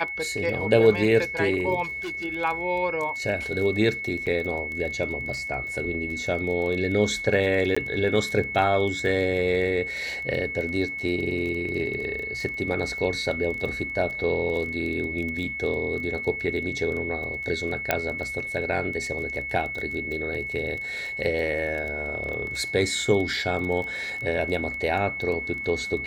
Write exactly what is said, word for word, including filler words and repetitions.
perché sì, no, devo dirti, tra i compiti, il lavoro... Certo, devo dirti che no, viaggiamo abbastanza, quindi diciamo le nostre, le, le nostre pause, eh, per dirti, settimana scorsa abbiamo approfittato di un invito di una coppia di amici che non hanno preso una casa abbastanza grande, siamo andati a Capri, quindi non è che eh, spesso usciamo, eh, andiamo a teatro piuttosto